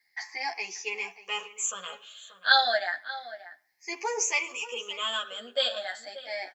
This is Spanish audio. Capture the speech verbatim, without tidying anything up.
Aseo e higiene personal. Ahora, ahora, ¿se puede usar indiscriminadamente el aceite